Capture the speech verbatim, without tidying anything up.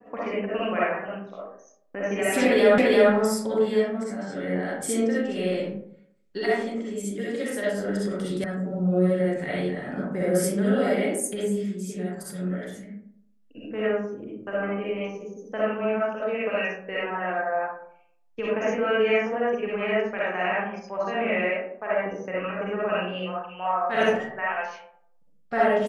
por ciento concuerdo con nosotros. Entonces sería Sí, sería odiamos, odiamos la soledad. Siento que la gente dice, yo quiero estar sola es porque ya como muy retraída, ¿no? Pero si no lo eres, es difícil acostumbrarse. pero sí, también tiene, sí, sí, está muy nostálgico con este tema, la verdad. Llevo casi todo el día sola, así que voy a despertar a mi esposo y mi bebé para que estén un ratito conmigo, ni modo, para Para, la noche. para